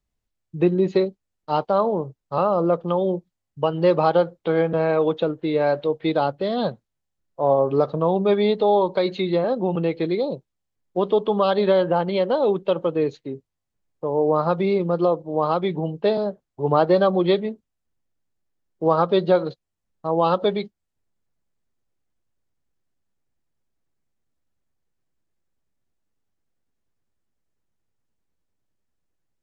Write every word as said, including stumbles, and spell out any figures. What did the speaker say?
दिल्ली से आता हूँ, हाँ लखनऊ, वंदे भारत ट्रेन है वो चलती है, तो फिर आते हैं। और लखनऊ में भी तो कई चीजें हैं घूमने के लिए। वो तो तुम्हारी राजधानी है ना उत्तर प्रदेश की, तो वहाँ भी मतलब वहाँ भी घूमते हैं, घुमा देना मुझे भी। वहाँ पे जग हाँ वहाँ पे भी।